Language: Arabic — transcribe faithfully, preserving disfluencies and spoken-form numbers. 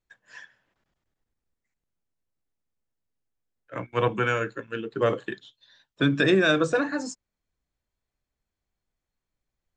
يا عم ربنا يكمل له كده على خير. طب انت ايه، بس انا حاسس